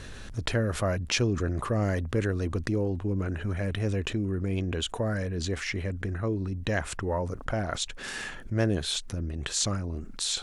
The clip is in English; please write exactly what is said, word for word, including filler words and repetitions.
The terrified children cried bitterly, but the old woman, who had hitherto remained as quiet as if she had been wholly deaf to all that passed, menaced them into silence.